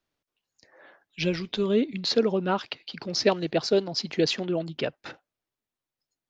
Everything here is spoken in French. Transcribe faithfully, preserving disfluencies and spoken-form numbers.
J'ajouterai une seule remarque qui concerne les personnes en situation de handicap.